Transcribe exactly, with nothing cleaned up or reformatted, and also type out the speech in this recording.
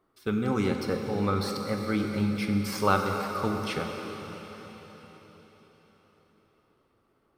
Familiar to almost every ancient Slavic culture.